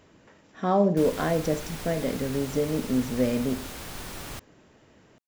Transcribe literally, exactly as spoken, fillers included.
how do I justify that the reasoning is valid